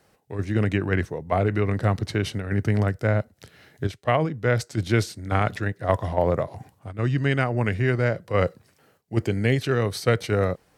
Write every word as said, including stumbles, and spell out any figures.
or if you're going to get ready for a bodybuilding competition or anything like that, it's probably best to just not drink alcohol at all. I know you may not want to hear that, but with the nature of such a